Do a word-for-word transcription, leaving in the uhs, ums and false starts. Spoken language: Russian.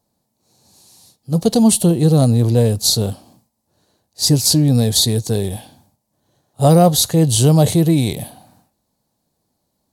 Ну, потому что Иран является сердцевиной всей этой арабской джамахирии.